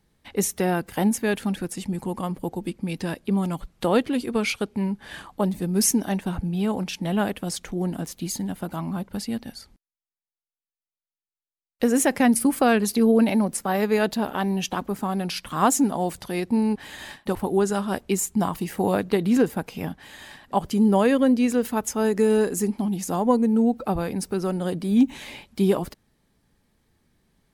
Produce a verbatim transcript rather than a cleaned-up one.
ist der Grenzwert von vierzig Mikrogramm pro Kubikmeter immer noch deutlich überschritten und wir müssen einfach mehr und schneller etwas tun, als dies in der Vergangenheit passiert ist. Es ist ja kein Zufall, dass die hohen N O zwei Werte an stark befahrenen Straßen auftreten. Der Verursacher ist nach wie vor der Dieselverkehr. Auch die neueren Dieselfahrzeuge sind noch nicht sauber genug, aber insbesondere die, die auf